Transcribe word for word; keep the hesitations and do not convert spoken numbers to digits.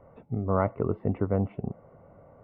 miraculous intervention.